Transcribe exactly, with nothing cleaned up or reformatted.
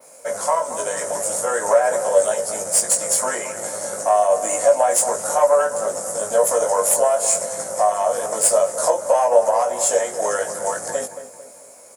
Carbon today, which was very radical in nineteen sixty-three. Uh, the headlights were covered, and therefore they were flush. Uh, it was a Coke bottle body shape where it, where it